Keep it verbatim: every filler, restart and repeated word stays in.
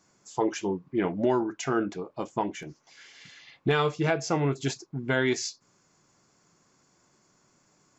functional, you know, more return to a function. Now, if you had someone with just various